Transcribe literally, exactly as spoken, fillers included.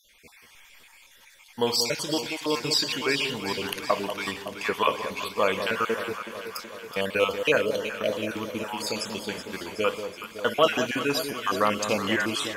Most sensible people in the situation would probably give up and just buy a generator. And uh, yeah, that probably would be the most sensible thing to do. But I've wanted to do this for around ten years.